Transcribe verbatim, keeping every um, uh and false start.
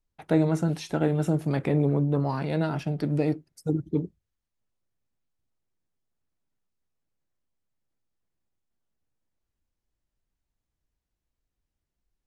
محتاجة مثلا تشتغلي مثلا في مكان لمدة معينة عشان تبدأي تكسبي خبرة.